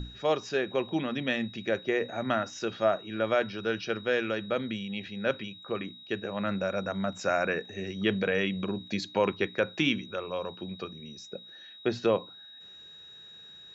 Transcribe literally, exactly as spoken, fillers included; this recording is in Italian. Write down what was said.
Forse qualcuno dimentica che Hamas fa il lavaggio del cervello ai bambini fin da piccoli che devono andare ad ammazzare eh, gli ebrei brutti, sporchi e cattivi dal loro punto di vista. Questo